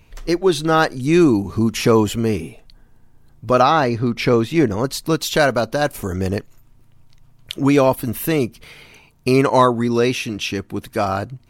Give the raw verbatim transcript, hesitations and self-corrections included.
It was not you who chose me, but I who chose you. Now, let's let's chat about that for a minute. We often think in our relationship with God